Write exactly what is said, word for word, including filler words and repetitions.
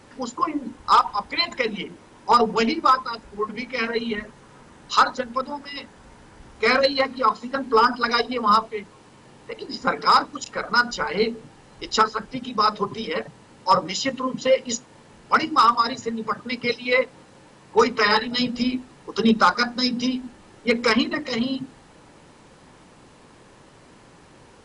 उसको आप अपग्रेड करिए। और वही बात आज कोर्ट भी कह रही है, हर जनपदों में कह रही है कि ऑक्सीजन प्लांट लगाइए वहां पे। लेकिन सरकार कुछ करना चाहे, इच्छा शक्ति की बात होती है, और निश्चित रूप से इस बड़ी महामारी से निपटने के लिए कोई तैयारी नहीं थी, उतनी ताकत नहीं थी। ये कहीं ना कहीं